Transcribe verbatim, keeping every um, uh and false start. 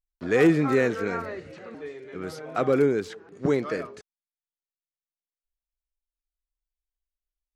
Ladies and gentlemen, it was A Balloonist Quintet.